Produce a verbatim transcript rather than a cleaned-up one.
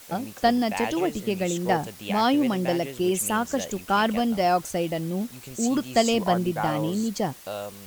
ತನ್ನ ಚಟುವಟಿಕೆಗಳಿಂದ ವಾಯುಮಂಡಲಕ್ಕೆ ಸಾಕಷ್ಟು ಕಾರ್ಬನ್ ಡೈಆಕ್ಸೈಡ್ ಅನ್ನು ಊಡುತ್ತಲೇ ಬಂದಿದ್ದಾನೆ ನಿಜ.